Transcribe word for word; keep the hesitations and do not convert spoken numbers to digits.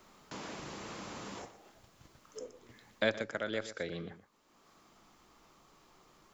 Это королевское имя.